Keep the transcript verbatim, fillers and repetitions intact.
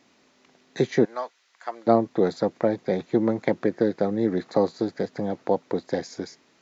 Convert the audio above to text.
it should not come down to A surprise that human capital is the only resource that Singapore possesses